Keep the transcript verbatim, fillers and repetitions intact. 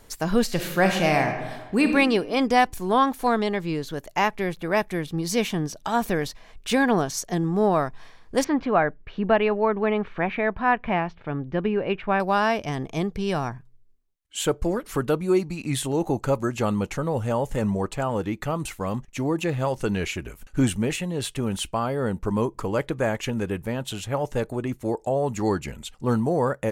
It's the host of Fresh Air. We bring you in-depth, long-form interviews with actors, directors, musicians, authors, journalists, and more. Listen to our Peabody Award-winning Fresh Air podcast from W H Y Y and N P R. Support for W A B E's local coverage on maternal health and mortality comes from Georgia Health Initiative, whose mission is to inspire and promote collective action that advances health equity for all Georgians. Learn more at